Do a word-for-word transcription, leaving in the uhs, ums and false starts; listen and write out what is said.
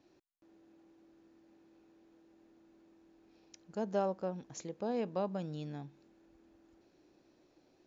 гадалка слепая баба нина